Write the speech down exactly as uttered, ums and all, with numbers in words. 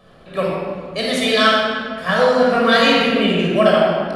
என்ன செய்யலாம்? கதவு கட்டுற மாதிரி திரும்பி போடலாம்.